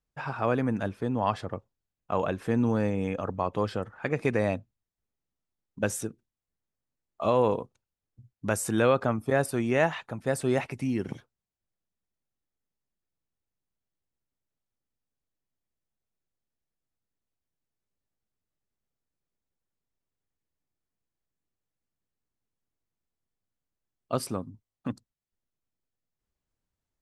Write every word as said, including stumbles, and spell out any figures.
حوالي من ألفين وعشرة او ألفين وأربعتاشر حاجه كده يعني. بس اه بس اللي هو كان فيها سياح، كان فيها سياح كتير. اصلا